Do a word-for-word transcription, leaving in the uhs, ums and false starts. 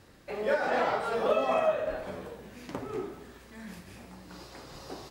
Yeah, absolutely.